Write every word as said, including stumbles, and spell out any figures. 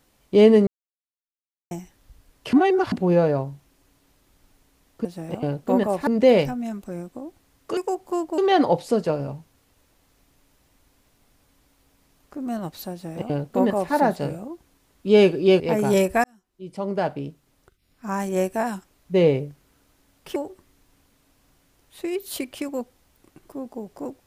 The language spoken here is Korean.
얘는 가만히만 보여요. 그래서요? 예, 끄면 뭐가 사인데 켜면 보이고 끄고 끄고 끄면 없어져요. 끄면 없어져요? 예, 끄면 뭐가 사라져요. 없어져요? 얘, 얘, 아, 얘가 얘가? 이 정답이. 아, 얘가 네. 켜고 스위치 켜고 끄고 끄고